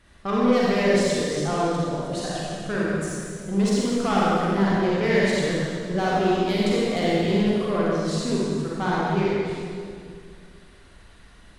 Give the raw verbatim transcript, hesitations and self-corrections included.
Only a barrister is eligible for such preferments, and Mister McConnell cannot be a barrister without being entered at an Indian court as a student for five years.